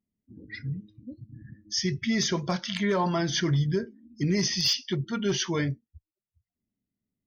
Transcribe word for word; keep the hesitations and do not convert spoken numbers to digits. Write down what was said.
Ses pieds sont particulièrement solides et nécessitent peu de soins.